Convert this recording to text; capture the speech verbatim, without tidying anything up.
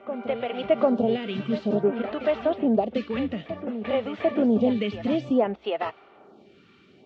Te permite controlar e incluso reducir tu peso sin darte cuenta. Reduce tu nivel de estrés y ansiedad.